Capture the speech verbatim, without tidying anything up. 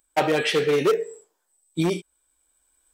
അപേക്ഷയിൽ ഈ